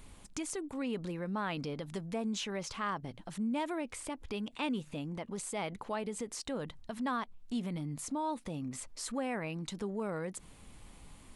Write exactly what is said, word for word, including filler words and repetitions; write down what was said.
disagreeably reminded of the venturist habit of never accepting anything that was said quite as it stood, of not, even in small things, swearing to the words,